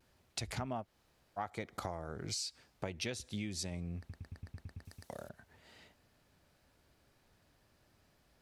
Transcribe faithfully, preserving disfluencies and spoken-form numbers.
to come up with rocket cars by just using...